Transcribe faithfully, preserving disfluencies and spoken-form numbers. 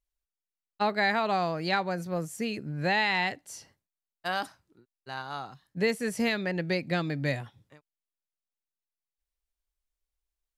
Okay, hold on. Y'all wasn't supposed to see that. Uh, nah. This is him and the big gummy bear.